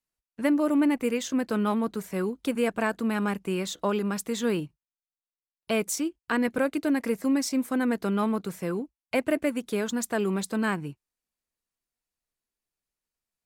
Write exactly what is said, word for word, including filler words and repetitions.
Δεν μπορούμε να τηρήσουμε τον νόμο του Θεού και διαπράττουμε αμαρτίες όλη μας τη ζωή. Έτσι, αν επρόκειτο να κριθούμε σύμφωνα με τον νόμο του Θεού, έπρεπε δικαίως να σταλούμε στον Άδη.